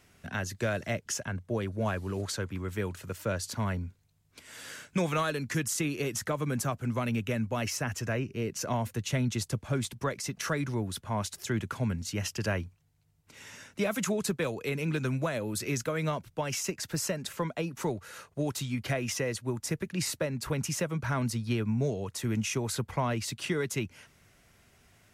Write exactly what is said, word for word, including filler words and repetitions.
as Girl X and Boy Y will also be revealed for the first time. Northern Ireland could see its government up and running again by Saturday. It's after changes to post-Brexit trade rules passed through the Commons yesterday. The average water bill in England and Wales is going up by six percent from April. Water U K says we'll typically spend twenty-seven pounds a year more to ensure supply security.